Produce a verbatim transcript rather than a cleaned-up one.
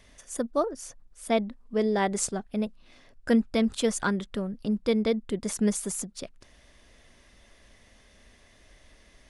"Suppose," said Will Ladislaw in a contemptuous undertone intended to dismiss the subject.